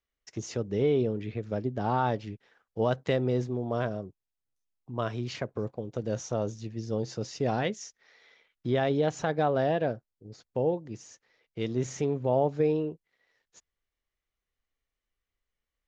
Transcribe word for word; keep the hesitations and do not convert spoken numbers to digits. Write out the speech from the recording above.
que se odeiam, de rivalidade, ou até mesmo uma, uma rixa por conta dessas divisões sociais. E aí essa galera, os Pogues, eles se envolvem